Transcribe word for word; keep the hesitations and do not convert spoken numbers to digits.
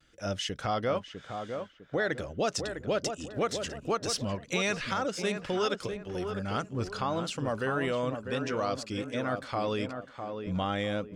of Chicago. Of Chicago. Where to go, what to do, what to eat, what to drink, what to smoke, and how to think politically, believe it or not, with columns from our very own Ben Joravsky and our colleague Maya